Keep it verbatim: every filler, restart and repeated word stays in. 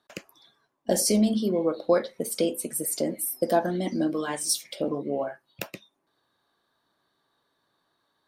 Assuming he will report the state's existence, the government mobilizes for total war.